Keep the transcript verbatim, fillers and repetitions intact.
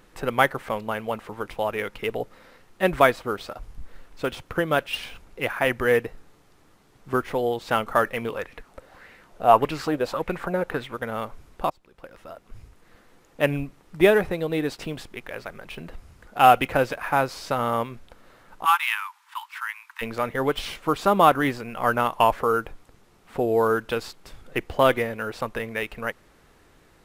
to the microphone line one for virtual audio cable, and vice versa. So it's pretty much a hybrid virtual sound card emulated. Uh, we'll just leave this open for now because we're going to possibly play with that. And the other thing you'll need is TeamSpeak, as I mentioned, uh, because it has some audio filtering things on here, which for some odd reason are not offered for just a plugin or something that you can write.